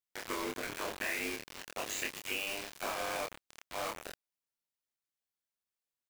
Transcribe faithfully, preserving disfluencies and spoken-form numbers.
who until May of sixteen uh, uh,